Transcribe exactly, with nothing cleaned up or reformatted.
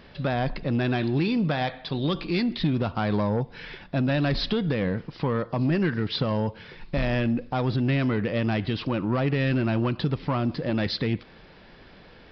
back, and then I leaned back to look into the high-low, and then I stood there for a minute or so, and I was enamored, and I just went right in, and I went to the front, and I stayed